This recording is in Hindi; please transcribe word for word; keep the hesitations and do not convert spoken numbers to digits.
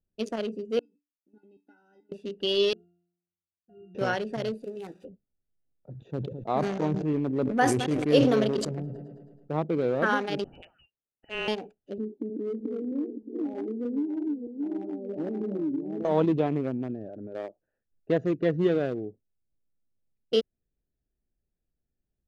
ये सारी चीजें नैनीताल, ऋषिकेश, अच्छा हरिद्वार, ये सारे अच्छा उसी में आते हैं। अच्छा अच्छा आप कौन सी मतलब बस ऋषिकेश एक नंबर गए की हो कहाँ जगह। कहाँ पे गए हो आप हाँ मैं मैं ऋषिकेश गई हूँ, मनाली गई हूँ और ओली जाने का मन है यार मेरा। कैसे कैसी जगह है वो? एक